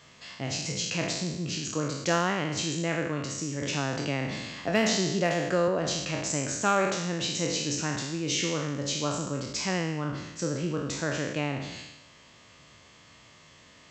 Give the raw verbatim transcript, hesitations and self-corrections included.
And she said she kept thinking she was going to die and she was never going to see her child again. Eventually he let her go and she kept saying sorry to him. She said she was trying to reassure him that she wasn't going to tell anyone so that he wouldn't hurt her again.